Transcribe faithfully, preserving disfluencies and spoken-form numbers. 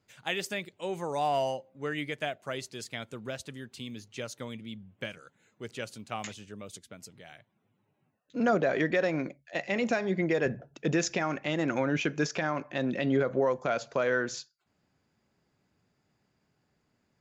I just think overall, where you get that price discount, the rest of your team is just going to be better with Justin Thomas as your most expensive guy. No doubt. You're getting anytime you can get a, a discount and an ownership discount and, and you have world-class players.